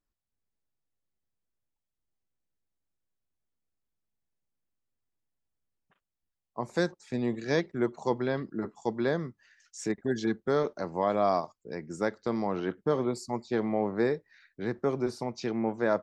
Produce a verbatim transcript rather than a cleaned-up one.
En fait, fenugrec, le problème, le problème, c'est que j'ai peur, et voilà, exactement, j'ai peur de sentir mauvais, j'ai peur de sentir mauvais